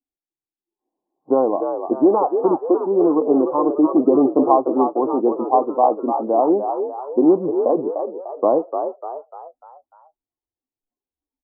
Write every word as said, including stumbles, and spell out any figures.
Very low. If you're not pretty quickly in the, in the conversation getting some positive reinforcement, getting some positive vibes, getting some value, then you'll just exit, right?